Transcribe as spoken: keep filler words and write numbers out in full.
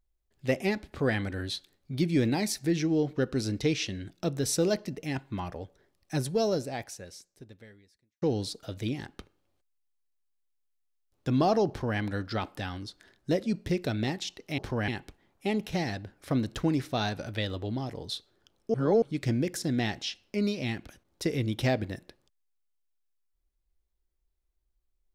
The amp parameters give you a nice visual representation of the selected amp model, as well as access to the various controls of the amp. The model parameter dropdowns let you pick a matched amp per amp and cab from the twenty-five available models, or you can mix and match any amp to any cabinet.